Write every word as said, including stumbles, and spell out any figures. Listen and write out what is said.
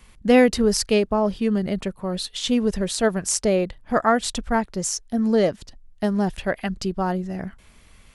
There, to escape all human intercourse, she with her servants stayed, her arts to practice, and lived, and left her empty body there.